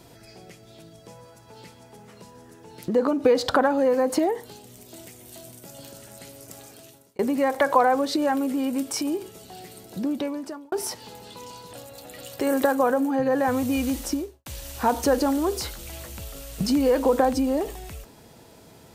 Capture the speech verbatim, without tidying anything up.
দেখুন পেস্ট করা হয়ে গেছে। এদিকে একটা কড়াই বসিয়ে আমি দিয়ে দিচ্ছি দুই টেবিল চামচ। তেলটা গরম হয়ে গেলে আমি দিয়ে দিচ্ছি হাফ চা চামচ জিরে, গোটা জিরে।